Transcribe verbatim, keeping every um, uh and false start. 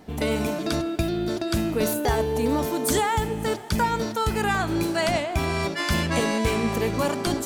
Quest'attimo fuggente è tanto grande, e mentre guardo